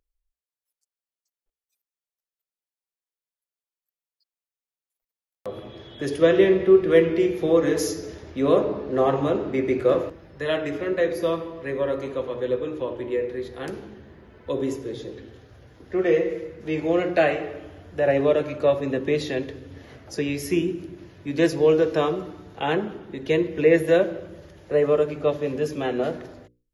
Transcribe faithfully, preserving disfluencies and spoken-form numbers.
This twelve into twenty-four is your normal B P curve. There are different types of Revara curve available for pediatric and obese patient. Today we are going to tie the Revara curve in the patient. So you see, you just hold the thumb and you can place the Revara curve in this manner.